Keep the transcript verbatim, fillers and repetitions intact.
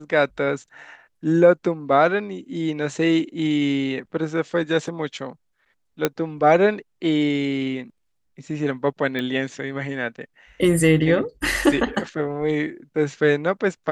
gatos lo tumbaron y, y no sé, y, pero eso fue ya hace mucho. Lo tumbaron y, y se hicieron popó en el lienzo, imagínate. ¿En Eh, serio? sí, fue muy, pues fue, no, pues